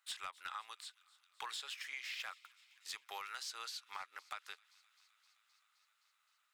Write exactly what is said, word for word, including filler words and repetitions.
چھِ لبنہٕ آمٕژ پُلسَس چھُ یہِ شک زِ بولنس ٲس مرنہٕ پتہٕ